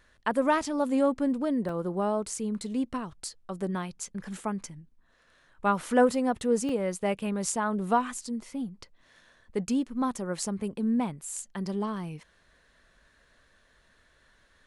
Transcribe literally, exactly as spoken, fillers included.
At the rattle of the opened window, the world seemed to leap out of the night and confront him, while floating up to his ears there came a sound vast and faint, the deep mutter of something immense and alive.